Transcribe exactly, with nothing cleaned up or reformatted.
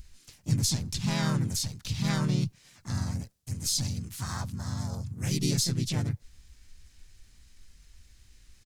in the same town, in the same county, uh, in the same five-mile radius of each other.